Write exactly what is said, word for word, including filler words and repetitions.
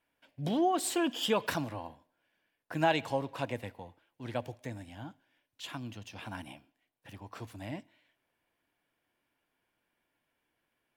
무엇을 기억함으로 그날이 거룩하게 되고 우리가 복되느냐? 창조주 하나님, 그리고 그분의